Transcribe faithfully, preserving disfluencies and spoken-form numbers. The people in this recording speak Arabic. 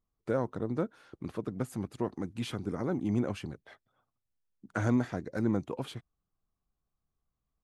بتاعه الكلام ده، من فضلك بس ما تروح ما تجيش عند العلم يمين او شمال. اهم حاجه انا ما تقفش